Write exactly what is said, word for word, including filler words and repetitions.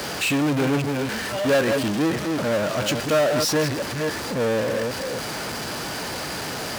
yirmi dönüm yer ekildi. E, açıkta ise e,